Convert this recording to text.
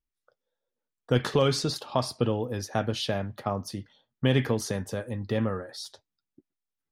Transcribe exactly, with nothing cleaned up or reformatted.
The closest hospital is Habersham County Medical Center in Demarest.